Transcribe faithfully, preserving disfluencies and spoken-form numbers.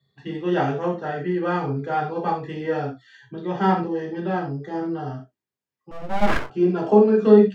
ทีก็อยากให้เข้าใจพี่บ้างเหมือนกันว่าบางทีอะมันก็ห้ามตัวเองไม่ได้เหมือนกันน่ะ กินน่ะคนมันเคย